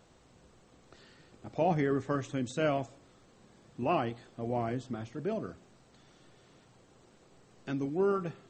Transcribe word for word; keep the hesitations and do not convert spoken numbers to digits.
Now, Paul here refers to himself like a wise master builder. And the word